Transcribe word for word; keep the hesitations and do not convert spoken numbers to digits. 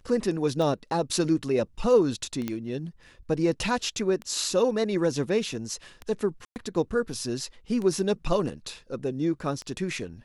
Clinton was not absolutely opposed to union, but he attached to it so many reservations that for practical purposes he was an opponent of the new Constitution.